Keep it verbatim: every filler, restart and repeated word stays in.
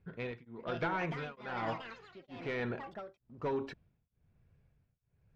And if you are dying to know now, you can go to